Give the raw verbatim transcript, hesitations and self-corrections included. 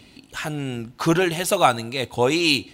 한 글을 해석하는 게 거의